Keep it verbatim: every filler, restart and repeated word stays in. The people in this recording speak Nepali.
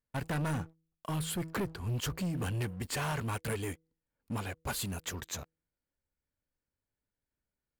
वार्तामा अस्वीकृत हुन्छु कि भन्ने विचार मात्रैले मलाई पसिना छुट्छ।